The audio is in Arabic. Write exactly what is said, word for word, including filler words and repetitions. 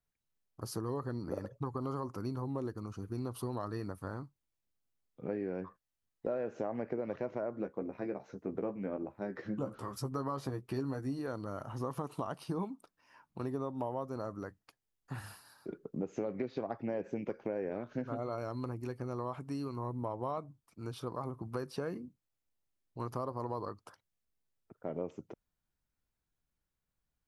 بس اللي هو كان يعني لا. احنا ما كناش غلطانين، هم اللي كانوا شايفين نفسهم علينا، فاهم؟ ايوه ايوه. لا بس يا عم كده انا خايف اقابلك ولا حاجه احسن تضربني ولا حاجه. لا طب تصدق بقى، عشان الكلمة دي انا هظبط معاك يوم ونيجي نقعد مع بعض نقابلك. بس ما تجيبش معاك ناس، انت كفايه لا ها. لا يا عم، انا هجيلك انا لوحدي ونقعد مع بعض نشرب احلى كوباية شاي ونتعرف على بعض اكتر. خلاص.